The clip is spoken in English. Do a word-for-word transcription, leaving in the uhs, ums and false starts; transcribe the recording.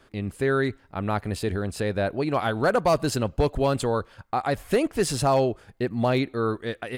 In theory, I'm not going to sit here and say that, well, you know, I read about this in a book once, or I think this is how it might, or